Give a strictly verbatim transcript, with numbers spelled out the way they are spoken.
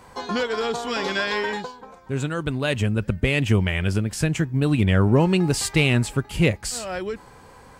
Look at those swinging A's. There's an urban legend that the Banjo Man is an eccentric millionaire roaming the stands for kicks. All right, what?